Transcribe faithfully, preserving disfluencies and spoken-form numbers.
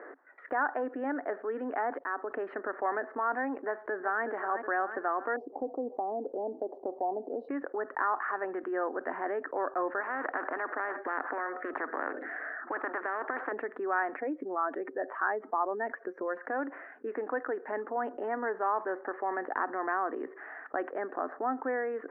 Scout A P M is leading-edge application performance monitoring that's designed to help Rails developers quickly find and fix performance issues without having to deal with the headache or overhead of enterprise platform feature bloat. With a developer-centric U I and tracing logic that ties bottlenecks to source code, you can quickly pinpoint and resolve those performance abnormalities, like N plus one queries,